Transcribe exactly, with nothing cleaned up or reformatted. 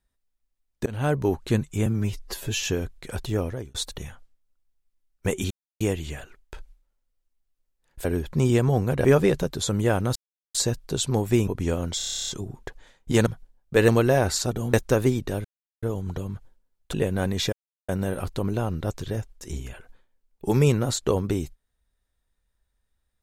Den här boken är mitt försök att göra just det. Med er hjälp. Förut, ni är många där. Jag vet att du som gärna sätter små vingar på Björns ord. Genom ber dem att läsa dem, berätta vidare om dem. Till när ni känner att de landat rätt i er. Och minnas de bitar